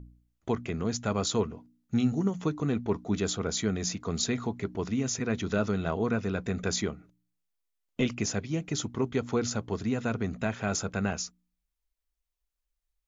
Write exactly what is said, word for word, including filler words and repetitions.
Porque no estaba solo, ninguno fue con él por cuyas oraciones y consejo que podría ser ayudado en la hora de la tentación. El que sabía que su propia fuerza podría dar ventaja a Satanás,